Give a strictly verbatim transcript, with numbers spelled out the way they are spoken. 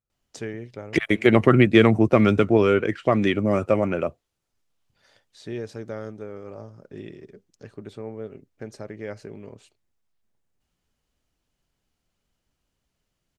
Sí, claro. que, que nos permitieron justamente poder expandirnos de esta manera. Sí, exactamente, ¿verdad? Y es curioso ver- pensar que hace unos